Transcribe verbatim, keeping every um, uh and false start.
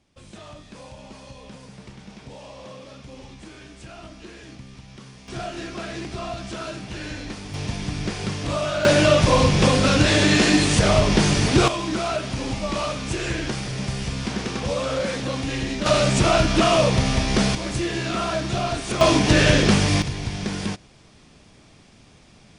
我亲爱的兄弟。